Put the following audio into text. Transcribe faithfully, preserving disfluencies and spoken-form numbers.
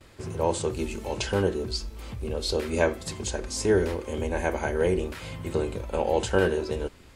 It also gives you alternatives. You know, so if you have a particular type of cereal and may not have a high rating, you can link alternatives in